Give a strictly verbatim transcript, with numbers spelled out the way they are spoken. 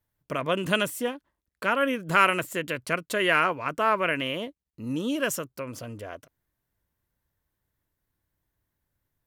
प्रबन्धनस्य, करनिर्धारणस्य च चर्चया वातावरणे नीरसत्वं सञ्जातम्।